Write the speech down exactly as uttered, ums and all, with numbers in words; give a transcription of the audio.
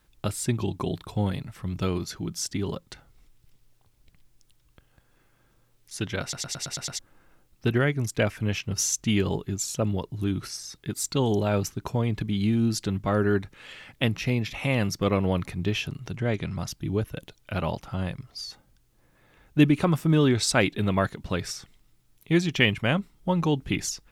a single gold coin from those who would steal it. Suggests. The dragon's definition of steal is somewhat loose. It still allows the coin to be used and bartered and changed hands, but on one condition: the dragon must be with it at all times. They become a familiar sight in the marketplace. Here's your change, ma'am. One gold piece.